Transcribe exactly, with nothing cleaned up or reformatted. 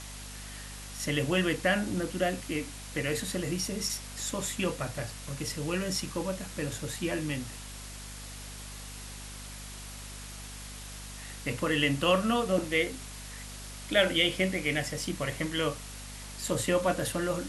se les vuelve tan natural que, pero eso se les dice sociópatas, porque se vuelven psicópatas pero socialmente. Es por el entorno donde, claro, y hay gente que nace así, por ejemplo, sociópatas son los,